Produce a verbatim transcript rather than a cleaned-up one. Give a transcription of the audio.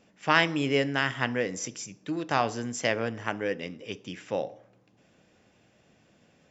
five million nine hundred and sixty two thousand seven hundred and eighty four